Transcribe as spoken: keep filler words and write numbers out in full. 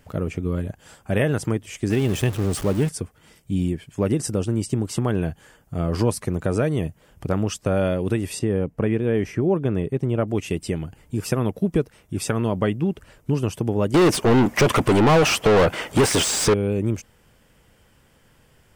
короче говоря. А реально, с моей точки зрения, начинать нужно с владельцев, и владельцы должны нести максимально а, жесткое наказание, потому что вот эти все проверяющие органы, это не рабочая тема. Их все равно купят, их все равно обойдут. Нужно, чтобы владелец, он четко понимал, что если с ним...